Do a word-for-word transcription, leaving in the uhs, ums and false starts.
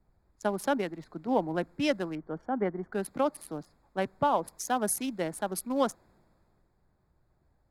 savu sabiedrisku domu, lai piedalītos sabiedriskajos procesos, lai paust savas idejas, savas nostājas.